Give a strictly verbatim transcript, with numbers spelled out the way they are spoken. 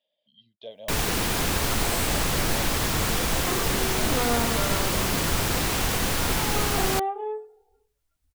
You don't know.